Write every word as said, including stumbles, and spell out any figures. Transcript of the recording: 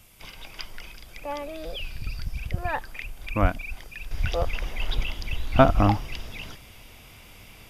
Daddy, look. What? Look. Uh-oh.